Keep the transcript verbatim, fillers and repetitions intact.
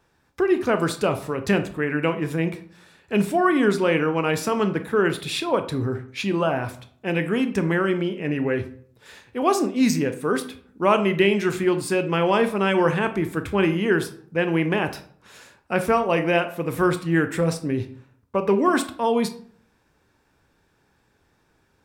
Pretty clever stuff for a tenth grader, don't you think? And four years later, when I summoned the courage to show it to her, she laughed and agreed to marry me anyway. It wasn't easy at first. Rodney Dangerfield said my wife and I were happy for twenty years, then we met. I felt like that for the first year, trust me. But the worst always